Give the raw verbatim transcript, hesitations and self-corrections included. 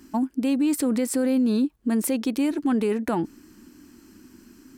देवी चौदेश्वरीनि मोनसे गिदिर मन्दिर दं।